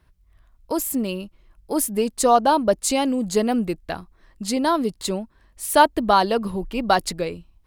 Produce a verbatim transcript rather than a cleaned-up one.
ਉਸ ਨੇ ਉਸ ਦੇ ਚੌਦਾਂ ਬੱਚਿਆਂ ਨੂੰ ਜਨਮ ਦਿੱਤਾ, ਜਿਨ੍ਹਾਂ ਵਿੱਚੋਂ ਸੱਤ ਬਾਲਗ ਹੋ ਕੇ ਬਚ ਗਏ।